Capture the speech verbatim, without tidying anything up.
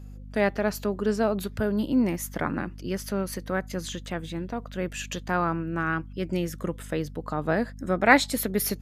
To ja teraz to ugryzę od zupełnie innej strony. Jest to sytuacja z życia wzięta, o której przeczytałam na jednej z grup facebookowych. Wyobraźcie sobie sytuację,